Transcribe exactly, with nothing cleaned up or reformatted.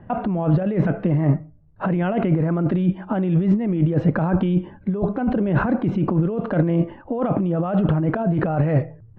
पर्याप्त मुआवजा ले सकते हैं। हरियाणा के गृह मंत्री अनिल विज ने मीडिया से कहा कि लोकतंत्र में हर किसी को विरोध करने और अपनी आवाज़ उठाने का अधिकार है।